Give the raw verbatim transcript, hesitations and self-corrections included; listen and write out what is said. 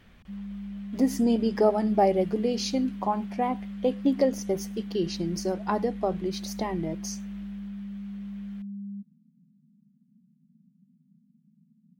This may be governed by regulation, contract, technical specifications, or other published standards.